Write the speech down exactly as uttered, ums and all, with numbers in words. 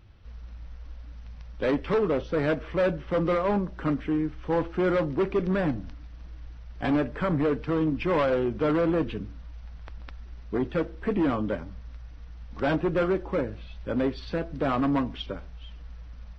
They told us they had fled from their own country for fear of wicked men and had come here to enjoy their religion. We took pity on them, granted their request, and they sat down amongst us.